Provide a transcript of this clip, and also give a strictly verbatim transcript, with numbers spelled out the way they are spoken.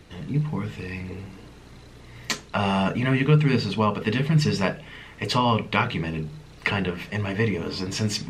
You poor thing. Uh, you know, you go through this as well, but the difference is that it's all documented kind of in my videos, and since